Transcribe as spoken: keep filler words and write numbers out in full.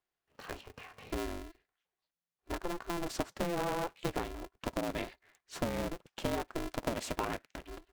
大変だよね。なかなかあのソフトウェア以外のところでそういう契約のところで縛られたり